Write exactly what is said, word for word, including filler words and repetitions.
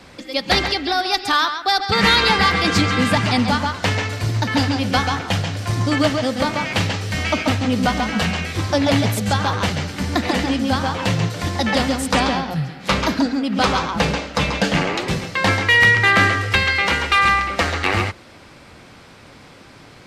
If you think you blow your top, well, put on your rocking shoes and bop, honey bop, bop, bop, honey bop, let's bop, honey bop, don't stop, honey bop.